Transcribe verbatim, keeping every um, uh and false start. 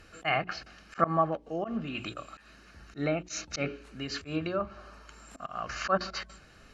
Next, from our own video, let's check this video. Uh, first,